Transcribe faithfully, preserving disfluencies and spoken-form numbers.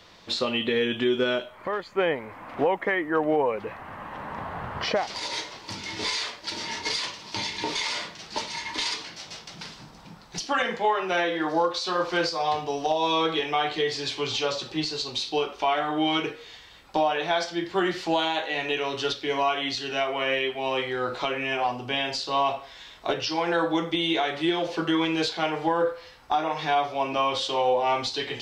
sunny day to do that. First thing, locate your wood. Check. It's pretty important that your work surface on the log, in my case this was just a piece of some split firewood, but it has to be pretty flat and it'll just be a lot easier that way while you're cutting it on the bandsaw. A joiner would be ideal for doing this kind of work. I don't have one though, so I'm sticking to